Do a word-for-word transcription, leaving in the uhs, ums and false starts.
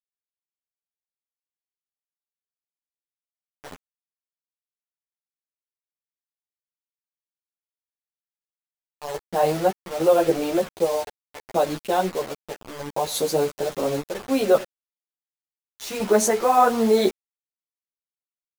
Ok, un attimo allora che mi metto qua di fianco perché non posso usare il telefono mentre guido. cinque secondi.